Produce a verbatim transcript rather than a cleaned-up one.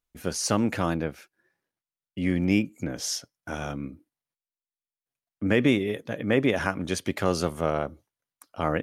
for some kind of uniqueness. Um, maybe it, maybe it happened just because of uh, our